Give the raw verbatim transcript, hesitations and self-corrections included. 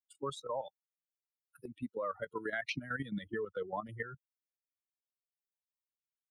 It's worse at all. I think people are hyper-reactionary and they hear what they want to hear.